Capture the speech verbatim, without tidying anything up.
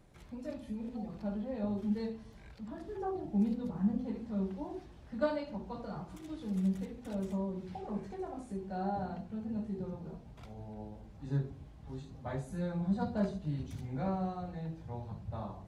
굉장히 중요한 역할을 해요. 근데 좀 현실적인 고민도 많은 캐릭터였고 그간에 겪었던 아픔도 좀 있는 캐릭터여서 이 톤을 어떻게 잡았을까 그런 생각 들더라고요. 어, 이제 보시, 말씀하셨다시피 중간에 들어갔다